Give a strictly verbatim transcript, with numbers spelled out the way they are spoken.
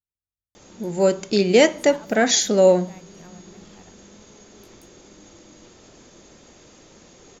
Вот и лето прошло.